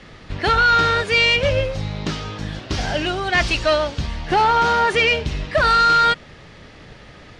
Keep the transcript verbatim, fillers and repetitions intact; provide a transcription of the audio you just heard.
Così lunatico, così, così